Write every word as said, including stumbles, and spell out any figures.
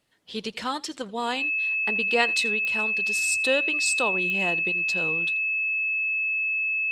He decanted the wine and began to recount the disturbing story he had been told.